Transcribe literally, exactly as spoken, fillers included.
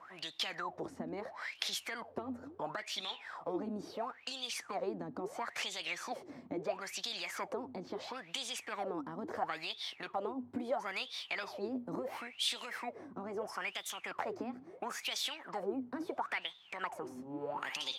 de cadeaux pour sa mère, Christelle, peintre en bâtiment, en rémission inespérée d'un cancer très agressif. Diagnostiquée il y a sept ans, elle cherchait désespérément à retravailler, mais pendant plusieurs années, elle a essuyé refus sur refus en raison de son état de santé précaire, une situation devenue insupportable pour Maxence. Attendez.